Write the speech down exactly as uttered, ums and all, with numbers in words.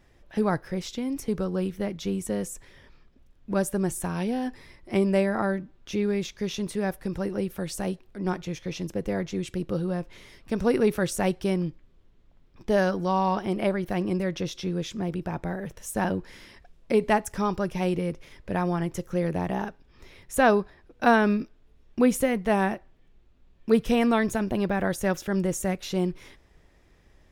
who are Christians, who believe that Jesus was the Messiah, and there are Jewish Christians who have completely forsaken, not Jewish Christians, but there are Jewish people who have completely forsaken the law and everything, and they're just Jewish maybe by birth. So it, that's complicated, but I wanted to clear that up. So um, we said that we can learn something about ourselves from this section.